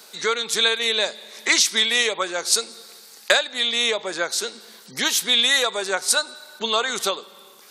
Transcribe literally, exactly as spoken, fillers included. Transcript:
görüntüleriyle işbirliği yapacaksın, el birliği yapacaksın, güç birliği yapacaksın, bunları yutalım.